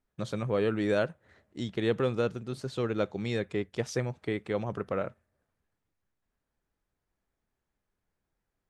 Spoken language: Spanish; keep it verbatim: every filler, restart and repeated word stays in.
no se nos vaya a olvidar. Y quería preguntarte entonces sobre la comida, ¿qué, qué hacemos, qué, qué vamos a preparar?